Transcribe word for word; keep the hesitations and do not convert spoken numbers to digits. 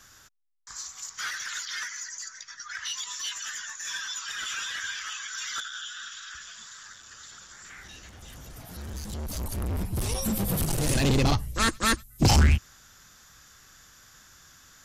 来你这边吧。